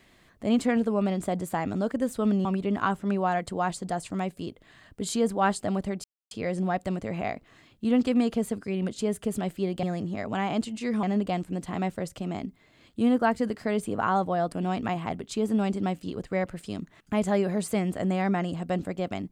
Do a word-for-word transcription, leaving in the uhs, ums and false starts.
Then he turned to the woman and said to Simon, "Look at this woman. You didn't offer me water to wash the dust from my feet, but she has washed them with her tears and wiped them with her hair. You didn't give me a kiss of greeting, but she has kissed my feet again kneeling here, when I entered your home and again from the time I first came in. You neglected the courtesy of olive oil to anoint my head, but she has anointed my feet with rare perfume. I tell you, her sins, and they are many, have been forgiven,